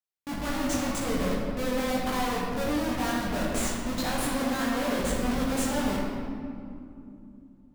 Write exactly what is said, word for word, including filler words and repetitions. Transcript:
Welcome to the table, where lay a pile of glittering bound books, which Elsa would not notice when it was folded.